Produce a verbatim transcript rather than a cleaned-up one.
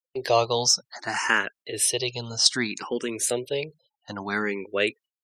goggles and a hat is sitting in the street holding something and wearing white